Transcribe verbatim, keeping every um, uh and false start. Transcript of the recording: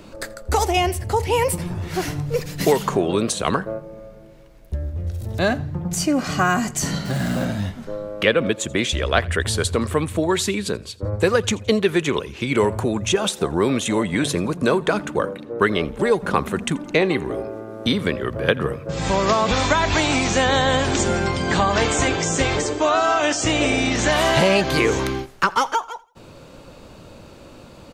Cold hands, cold hands. Or cool in summer. Huh? Too hot. Get a Mitsubishi electric system from Four Seasons. They let you individually heat or cool just the rooms you're using with no ductwork, bringing real comfort to any room, even your bedroom. For all the right reasons, call eight six six, four seasons. Thank you. Ow, ow, ow.